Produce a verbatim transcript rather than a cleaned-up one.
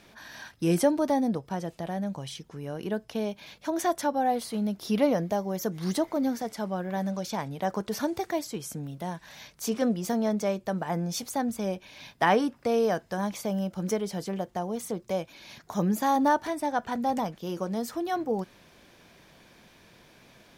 예전보다는 높아졌다라는 것이고요. 이렇게 형사처벌할 수 있는 길을 연다고 해서 무조건 형사처벌을 하는 것이 아니라 그것도 선택할 수 있습니다. 지금 미성년자에 있던 만 십삼 세 나이대의 어떤 학생이 범죄를 저질렀다고 했을 때 검사나 판사가 판단하기에 이거는 소년보호